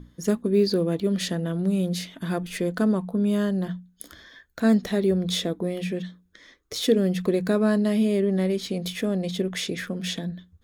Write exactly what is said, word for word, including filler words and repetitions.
za kuba izooba ry'omushana mwingi aha bicweka makumi ana kandi tihariyo mugisha gw'enjura. Tikirungi kureka abaana aheeru nari ekintu kyona ekirikushiisha omushana.